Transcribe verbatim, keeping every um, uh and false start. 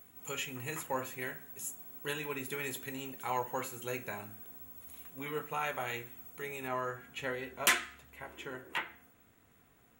pushing his horse here. It's really what he's doing is pinning our horse's leg down. We reply by bringing our chariot up to capture